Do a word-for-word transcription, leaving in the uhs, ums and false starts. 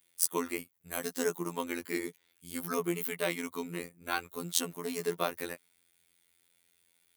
கொள்கை நடுத்தர குடும்பங்களுக்கு இவ்ளோ பெனிஃபிட் ஆகிருக்கும்னு நான் கொஞ்சம் கூட எதிர்பார்க்கல.